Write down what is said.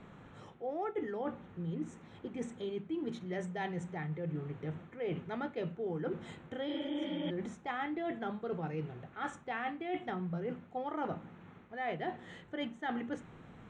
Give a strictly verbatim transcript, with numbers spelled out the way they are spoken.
Odd lot means it is anything which less than a standard unit of trade. നമുക്ക് എപ്പോഴും trade ചെയ്യുന്ന ഒരു standard number പറയുന്നുണ്ട്. ആ സ്റ്റാൻഡേർഡ് നമ്പറിൽ കുറവ്, അതായത് ഫോർ എക്സാമ്പിൾ ഇപ്പോൾ